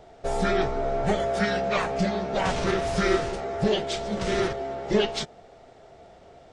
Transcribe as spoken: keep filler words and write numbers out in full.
Não tem na tua P C, vou te fuder, vou te